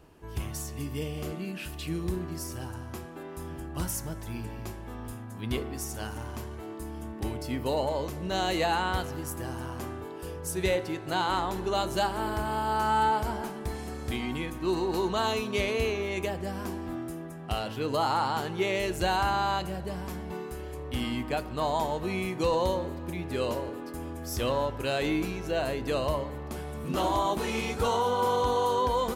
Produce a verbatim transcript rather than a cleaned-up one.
Если веришь в чудеса, посмотри в небеса. Путеводная звезда светит нам в глаза. Ты не думай, не гадай, а желание загадай. И как Новый год придет, все произойдет. В Новый год